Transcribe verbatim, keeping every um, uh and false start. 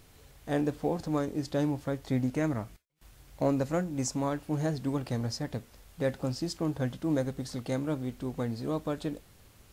And the fourth one is time of flight three D camera. On the front, the smartphone has dual camera setup that consists on thirty-two megapixel camera with two point zero aperture